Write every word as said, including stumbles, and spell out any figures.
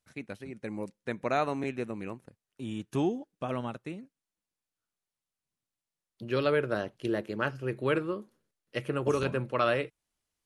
Gita, sí, temporada dos mil diez dos mil once. ¿Y tú, Pablo Martín? Yo la verdad que la que más recuerdo es que no recuerdo qué temporada es,